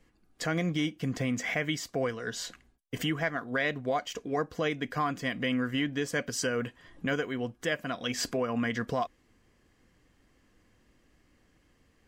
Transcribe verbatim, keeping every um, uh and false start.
Tongue and Geek contains heavy spoilers. If you haven't read, watched, or played the content being reviewed this episode, know that we will definitely spoil major plot.